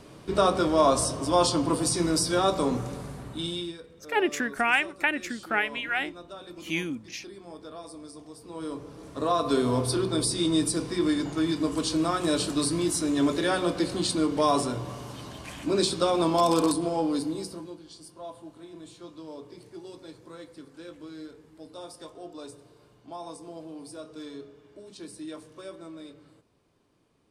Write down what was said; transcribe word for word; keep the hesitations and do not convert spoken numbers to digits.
Вітати вас з вашим професійним святом. І it's kind of true crime, kind of true crimey, right? Huge. Підтримувати разом із обласною радою абсолютно всі ініціативи відповідно починання щодо зміцнення матеріально-технічної бази. Ми нещодавно мали розмову з міністром внутрішніх справ України щодо тих пілотних проєктів, де би Полтавська область мала змогу взяти участь, і я впевнений,